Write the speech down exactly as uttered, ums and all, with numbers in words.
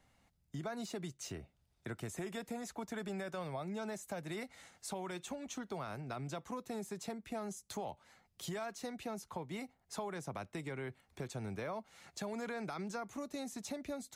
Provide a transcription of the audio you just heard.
이바니셰비치. 이렇게 세계 테니스 코트를 빛내던 왕년의 스타들이 서울에 총출동한 남자 프로테니스 챔피언스 투어 기아 챔피언스컵이 서울에서 맞대결을 펼쳤는데요. 자, 오늘은 남자 프로테니스 챔피언스